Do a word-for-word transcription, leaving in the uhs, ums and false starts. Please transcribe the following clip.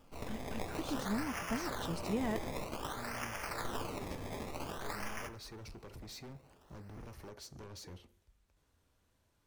I couldn't like that just yet. La seva superfície el dur reflex de l'acer.